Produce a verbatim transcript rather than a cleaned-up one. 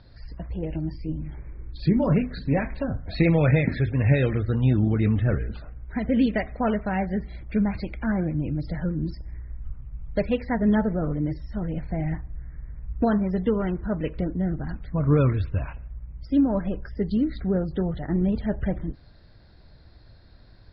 appeared on the scene. Seymour Hicks, the actor. Seymour Hicks has been hailed as the new William Terriss. I believe that qualifies as dramatic irony, Mister Holmes. But Hicks has another role in this sorry affair. One his adoring public don't know about. What role is that? Seymour Hicks seduced Will's daughter and made her pregnant.